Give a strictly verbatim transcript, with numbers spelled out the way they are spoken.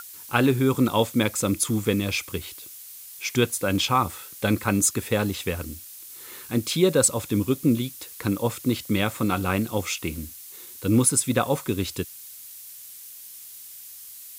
Alle hören aufmerksam zu, wenn er spricht. Stürzt ein Schaf, dann kann es gefährlich werden. Ein Tier, das auf dem Rücken liegt, kann oft nicht mehr von allein aufstehen. Dann muss es wieder aufgerichtet